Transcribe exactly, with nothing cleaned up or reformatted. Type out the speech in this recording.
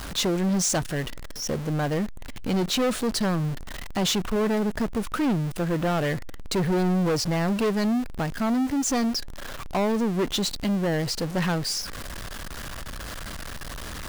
children has suffered," said the mother, in a cheerful tone, as she poured out a cup of cream for her daughter, to whom was now given, by common consent, all the richest and rarest of the house.